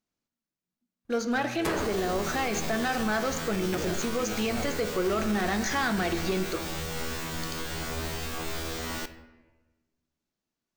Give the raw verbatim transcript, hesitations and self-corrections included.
Los márgenes de la hoja están armados con inofensivos dientes de color naranja amarillento.